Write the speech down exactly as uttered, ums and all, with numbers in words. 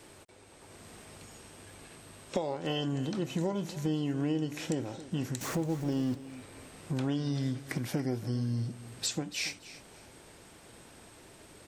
Oh, and if you wanted to be really clever, you could probably reconfigure the switch